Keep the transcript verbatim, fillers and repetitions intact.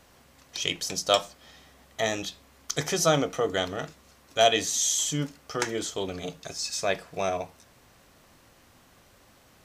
shapes and stuff. And because I'm a programmer, that is super useful to me. It's just like, wow.